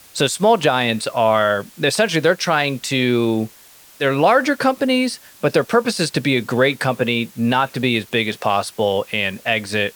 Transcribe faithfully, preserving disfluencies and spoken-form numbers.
So small giants are essentially they're trying to they're larger companies, but their purpose is to be a great company, not to be as big as possible and exit